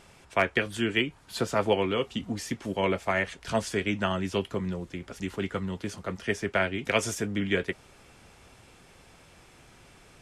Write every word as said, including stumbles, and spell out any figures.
faire perdurer ce savoir-là, puis aussi pouvoir le faire transférer dans les autres communautés, parce que des fois, les communautés sont comme très séparées grâce à cette bibliothèque.